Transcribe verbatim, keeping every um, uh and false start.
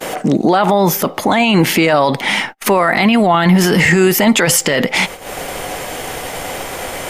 levels the playing field for anyone who's who's interested.